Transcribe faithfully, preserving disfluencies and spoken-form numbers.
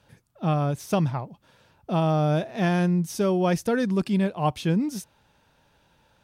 uh, somehow. Uh, and so I started looking at options.